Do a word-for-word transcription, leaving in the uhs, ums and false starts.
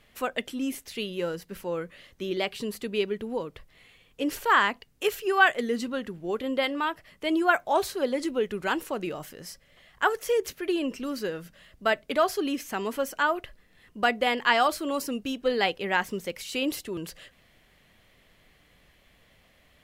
for at least three years before the elections to be able to vote. In fact, if you are eligible to vote in Denmark, then you are also eligible to run for the office. I would say it's pretty inclusive, but it also leaves some of us out. But then I also know some people like Erasmus exchange students